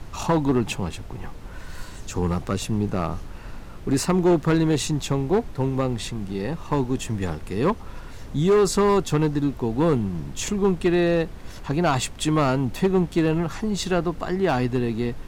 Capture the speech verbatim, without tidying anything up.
허그를 청하셨군요. 좋은 아빠십니다. 우리 삼구오팔님의 신청곡 동방신기의 허그 준비할게요. 이어서 전해드릴 곡은 출근길에 하긴 아쉽지만 퇴근길에는 한시라도 빨리 아이들에게